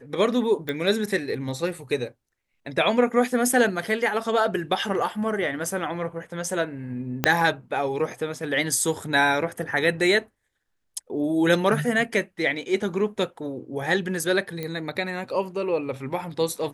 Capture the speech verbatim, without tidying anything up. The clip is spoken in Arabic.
برضه ب- بمناسبة ال- المصايف وكده، انت عمرك رحت مثلا مكان ليه علاقة بقى بالبحر الأحمر؟ يعني مثلا عمرك رحت مثلا دهب، أو رحت مثلا العين السخنة، رحت الحاجات ديت؟ ولما رحت هناك كانت يعني ايه تجربتك؟ و- وهل بالنسبة لك المكان هناك أفضل ولا في البحر المتوسط